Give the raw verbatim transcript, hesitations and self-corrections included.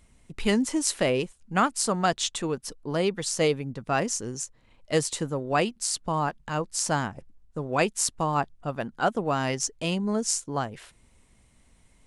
He pins his faith not so much to its labor-saving devices as to the white spot outside, the white spot of an otherwise aimless life.